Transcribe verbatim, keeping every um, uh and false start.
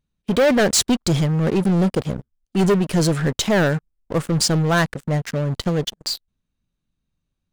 He dared not speak to him nor even look at him, either because of her terror or from some lack of natural intelligence.